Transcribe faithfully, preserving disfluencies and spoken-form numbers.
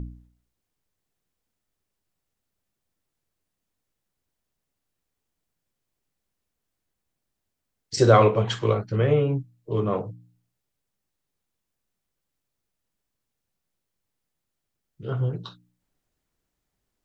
Você dá aula particular também, ou não? Uhum.